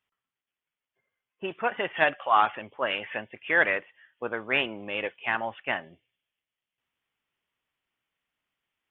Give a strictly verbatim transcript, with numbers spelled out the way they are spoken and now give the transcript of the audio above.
He put his headcloth in place and secured it with a ring made of camel skin.